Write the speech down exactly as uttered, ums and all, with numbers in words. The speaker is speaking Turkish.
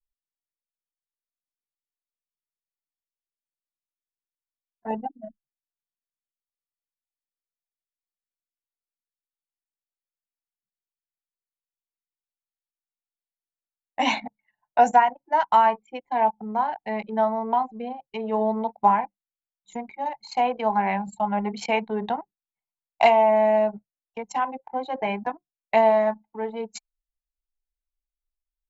Öyle mi? Özellikle I T tarafında, eee, inanılmaz bir, eee, yoğunluk var. Çünkü şey diyorlar en son, öyle bir şey duydum. Eee, geçen bir projedeydim. Eee, proje için